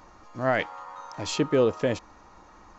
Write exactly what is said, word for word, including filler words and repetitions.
Alright, I should be able to finish.